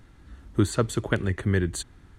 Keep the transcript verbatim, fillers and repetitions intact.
who subsequently committed suicide.